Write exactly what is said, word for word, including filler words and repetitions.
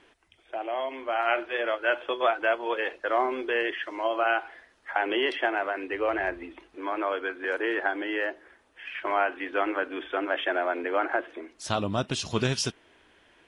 سلام و عرض ارادت و ادب و احترام به شما و همه شنوندگان عزیز. ما نایب زیاره همه شما عزیزان و دوستان و شنوندگان هستیم. سلامت بشه، خدا حفظت.